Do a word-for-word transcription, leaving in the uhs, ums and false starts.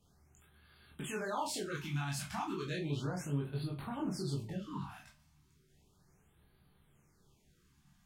But you know, they also recognized that probably what David was wrestling with is the promises of God.